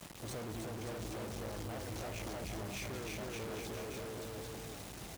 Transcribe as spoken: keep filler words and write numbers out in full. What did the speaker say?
Was that a